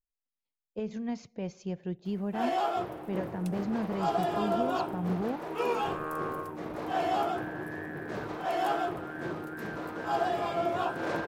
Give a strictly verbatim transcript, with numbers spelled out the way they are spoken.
És una espècie frugívora, però també es nodreix de fulles, bambú...